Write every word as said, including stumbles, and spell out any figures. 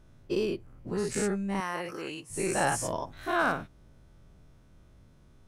It was dramatically successful. Huh.